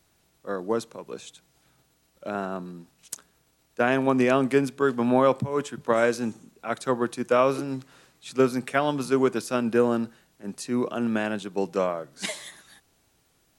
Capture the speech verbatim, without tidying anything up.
or was published. Um, Diane won the Allen Ginsberg Memorial Poetry Prize in October two thousand. She lives in Kalamazoo with her son Dylan and two unmanageable dogs.